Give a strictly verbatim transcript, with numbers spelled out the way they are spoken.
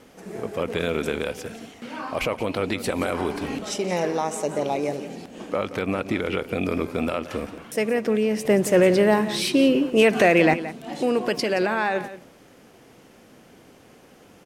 partenerul de viață. Așa contradicția mai avut. Cine lasă de la el? Alternative, așa când unul, când altul. Secretul este înțelegerea și iertările. Unul pe celălalt.